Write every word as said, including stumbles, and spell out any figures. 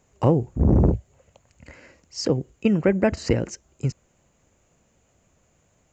Oh, so in red blood cells,